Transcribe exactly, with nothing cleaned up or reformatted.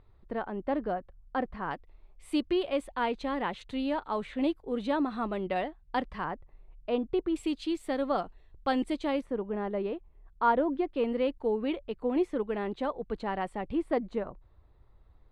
अंतर्गत अर्थात सीपीएसआयच्या राष्ट्रीय औष्णिक ऊर्जा महामंडळ अर्थात एनटीपीसीची सर्व पंचेचाळीस रुग्णालये, आरोग्य केंद्रे कोविड एकोणीस रुग्णांच्या उपचारासाठी सज्ज